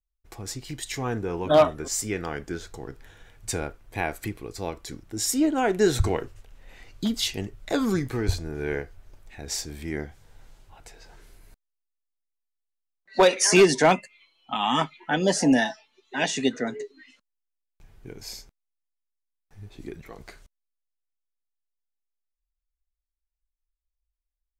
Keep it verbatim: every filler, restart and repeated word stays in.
Plus, he keeps trying to look on the C N R Discord to have people to talk to. The C N R Discord, each and every person in there has severe autism. Wait, C is drunk? Aw, I'm missing that. I should get drunk. Yes. I should get drunk.